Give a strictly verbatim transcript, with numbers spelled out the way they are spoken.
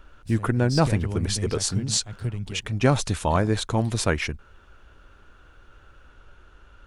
You could know nothing of the Miss Ibbotssons, which can justify this conversation.